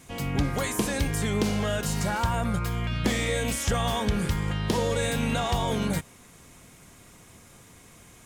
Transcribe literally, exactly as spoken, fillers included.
Wasting too much time being strong, holding on.